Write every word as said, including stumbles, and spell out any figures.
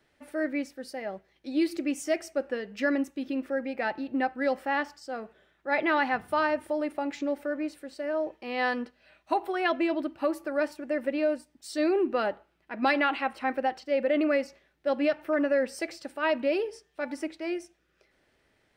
Furbies for sale. It used to be six, but the German-speaking Furby got eaten up real fast, so right now I have five fully functional Furbies for sale, and hopefully I'll be able to post the rest of their videos soon, but I might not have time for that today. But anyways, they'll be up for another six to five days, five to six days.